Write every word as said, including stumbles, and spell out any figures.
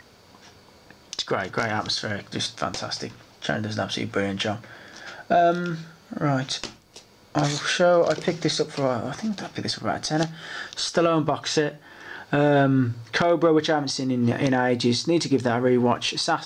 It's great, great atmospheric, just fantastic. Sharon does an absolutely brilliant job. Um, right, I'll show. I picked this up for. I think I picked this up for about a tenner. Stallone box set. Um, Cobra, which I haven't seen in in ages. Need to give that a rewatch.